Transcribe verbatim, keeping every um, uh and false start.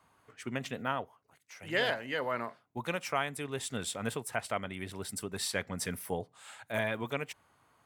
Should we mention it now? Like trailer. Yeah, yeah, why not? We're going to try and do listeners, and this will test how many of you listen to this segment in full. Uh, we're going to